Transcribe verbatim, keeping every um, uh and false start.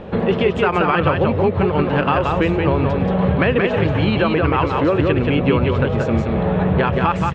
Ich gehe jetzt da mal weiter rumgucken und herausfinden und melde mich wieder mit einem ausführlichen Video, nicht nach diesem, ja, fast